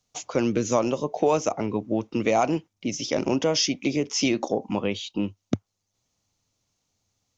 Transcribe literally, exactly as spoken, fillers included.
können besondere Kurse angeboten werden, die sich an unterschiedliche Zielgruppen richten.